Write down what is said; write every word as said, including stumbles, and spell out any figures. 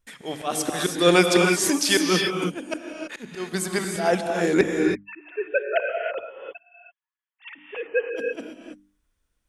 O Vasco ajudou nesse sentido. Deu visibilidade pra ele.